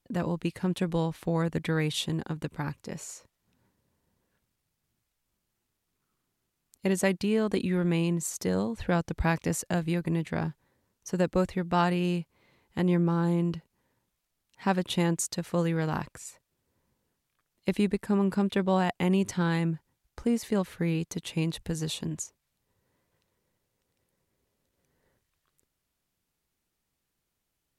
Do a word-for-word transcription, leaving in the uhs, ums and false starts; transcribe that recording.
that will be comfortable for the duration of the practice. It is ideal that you remain still throughout the practice of Yoga Nidra so that both your body and your mind have a chance to fully relax. If you become uncomfortable at any time, please feel free to change positions.